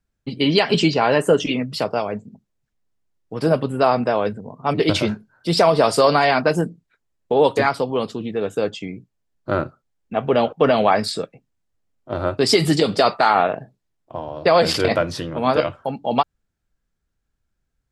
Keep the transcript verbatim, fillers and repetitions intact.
也也一样，一群小孩在社区里面不晓得在玩什么，我真的不知道他们在玩什么，他们就一群，就像我小时候那样，但是我有跟他说不能出去这个社区，嗯，那不能不能玩水，嗯哼，所以限制就比较大了。哦，像我以前担心我妈说，我我妈